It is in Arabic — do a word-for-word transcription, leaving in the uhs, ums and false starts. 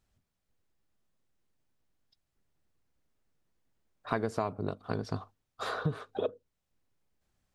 حاجة صعبة، لا حاجة صعبة.